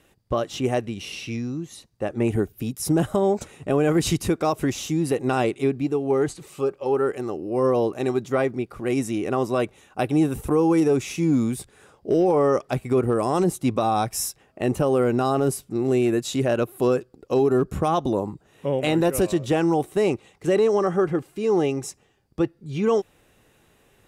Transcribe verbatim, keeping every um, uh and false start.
but she had these shoes that made her feet smell. And whenever she took off her shoes at night, it would be the worst foot odor in the world. And it would drive me crazy. And I was like, I can either throw away those shoes, or I could go to her honesty box and tell her anonymously that she had a foot odor problem. Oh and that's God. Such a general thing. Because I didn't want to hurt her feelings. But you don't